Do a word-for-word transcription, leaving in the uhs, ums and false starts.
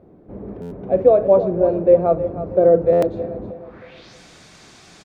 I feel like Washington, they have better advantage.